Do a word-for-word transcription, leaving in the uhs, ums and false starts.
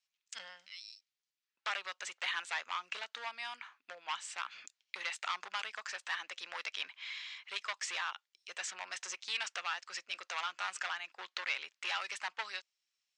Mm. Pari vuotta sitten hän sai vankilatuomion muun muassa yhdestä ampumarikoksesta ja hän teki muitakin rikoksia. Ja tässä on mun mielestä tosi kiinnostavaa, että kun sitten niinku tavallaan tanskalainen kulttuurieliitti ja oikeastaan pohjois